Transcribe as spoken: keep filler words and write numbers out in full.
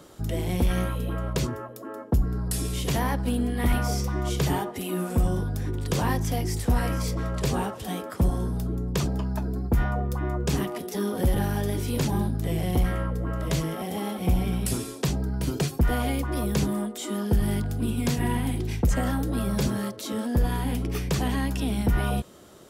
Babe, should I be nice? Should I be rude? Do I text twice? Do I play cool? I could do it all if you want, babe. Baby, won't you let me ride? Tell me what you like. I can't be